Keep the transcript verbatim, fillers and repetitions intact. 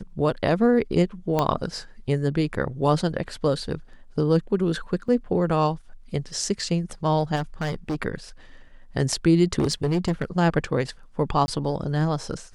whatever it was in the beaker wasn't explosive. The liquid was quickly poured off into sixteen small half-pint beakers and speeded to as many different laboratories for possible analysis.